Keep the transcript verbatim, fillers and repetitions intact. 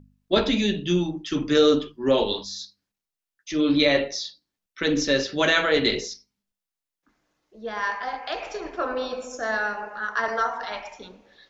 what do you do to build roles? Juliet, princess, whatever it is. Yeah, uh, acting for me, it's, uh, I love acting.